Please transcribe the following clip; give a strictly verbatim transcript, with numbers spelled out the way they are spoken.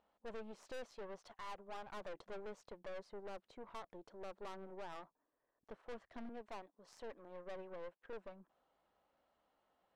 whether Eustacia was to add one other to the list of those who loved too hotly to love long and well, the forthcoming event was certainly a ready way of proving.